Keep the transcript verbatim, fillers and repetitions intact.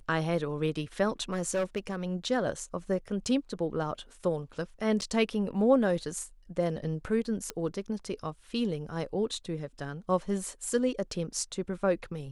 I had already felt myself becoming jealous of the contemptible lout Thorncliffe, and taking more notice than in prudence or dignity of feeling I ought to have done of his silly attempts to provoke me.